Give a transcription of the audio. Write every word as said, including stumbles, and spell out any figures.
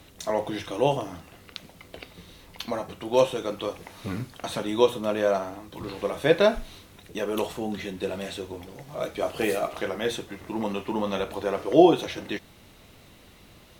Alors que jusqu'alors, voilà, pour tout gosse, quand mmh. à Saligosse on allait à la, pour le jour de la fête, il y avait l'orphelin qui chantait la messe. Comme, et puis après, après la messe, tout le monde, tout le monde allait prêter à l'apéro et ça chantait.